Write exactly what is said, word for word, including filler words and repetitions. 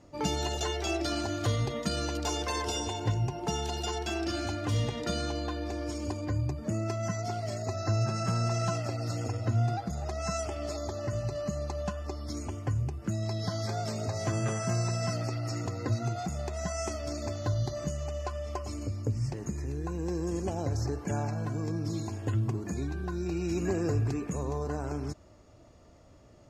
Setahun ku di negeri orang.